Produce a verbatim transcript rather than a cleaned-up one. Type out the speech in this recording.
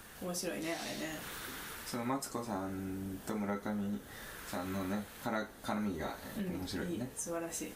面白いねあれね。そのマツコさんと村上さんのね絡みが面白いね、うん、いい素晴らしい。